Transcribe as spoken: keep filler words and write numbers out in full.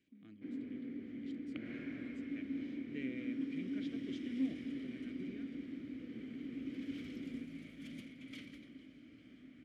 あのストレートにしたつもりなんですよね。で、まあ、喧嘩したとしても